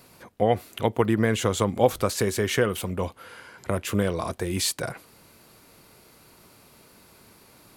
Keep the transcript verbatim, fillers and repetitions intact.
Och, och på de människor som oftast ser sig själv som då rationella ateister.